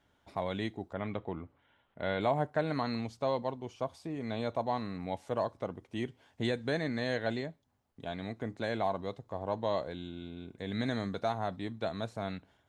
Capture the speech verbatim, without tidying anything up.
حواليك والكلام ده كله. آه، لو هتكلم عن المستوى برضو الشخصي، ان هي طبعا موفرة اكتر بكتير. هي تبان ان هي غالية، يعني ممكن تلاقي العربيات الكهرباء ال- المينيمم بتاعها بيبدأ مثلا